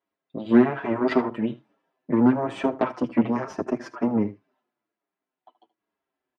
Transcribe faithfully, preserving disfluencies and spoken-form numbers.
Hier et aujourd'hui, une émotion particulière s'est exprimée.